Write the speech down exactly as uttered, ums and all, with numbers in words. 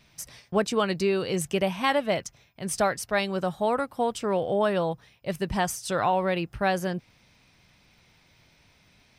What you want to do is get ahead of it and start spraying with a horticultural oil if the pests are already present.